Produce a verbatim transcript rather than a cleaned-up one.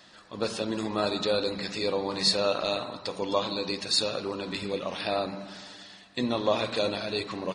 وبث منهما رجالا كثيرا ونساء واتقوا الله الذي تساءلون به والأرحام إن الله كان عليكم